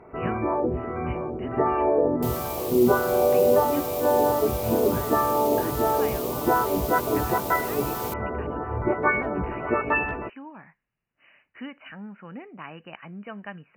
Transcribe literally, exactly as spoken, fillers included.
그 장소는 나에게 안정감 있어